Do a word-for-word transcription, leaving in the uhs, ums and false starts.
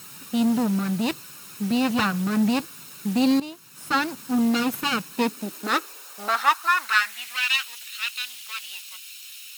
हिंदू मंदिर, बिरला मंदिर, दिल्ली सन् उन्नाइस सय तेत्तीस में महात्मा गांधीद्वारा उद्घाटन गरिएको